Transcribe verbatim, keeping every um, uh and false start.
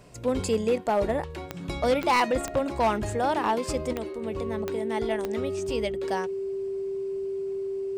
Spoon chilli powder, ഒരു table spoon cornflour, ആവശ്യത്തിന് ഉപ്പുമിട്ട് നമുക്കിത് നല്ലോണം ഒന്ന് മിക്സ് ചെയ്തെടുക്കാം.